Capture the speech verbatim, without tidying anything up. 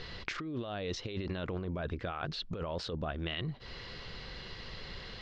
True lie is hated not only by the gods, but also by men.